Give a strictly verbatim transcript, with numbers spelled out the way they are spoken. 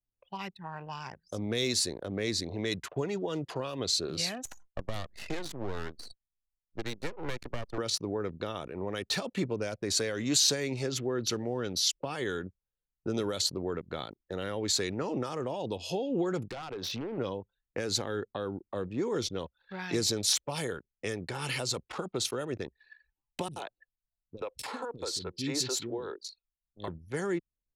applied to our lives. Amazing, amazing. He made twenty-one promises yes. about his words that he didn't make about the rest of the Word of God. And when I tell people that, they say, are you saying his words are more inspired than the rest of the Word of God? And I always say, no, not at all. The whole Word of God, as you know, as our, our, our viewers know, right. is inspired. And God has a purpose for everything. But the purpose of Jesus' words are very